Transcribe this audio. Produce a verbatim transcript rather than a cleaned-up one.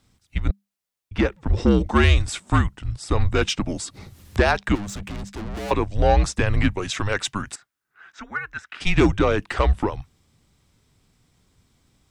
even get from whole grains, fruit, and some vegetables. That goes against a lot of long-standing advice from experts. So where did this keto diet come from?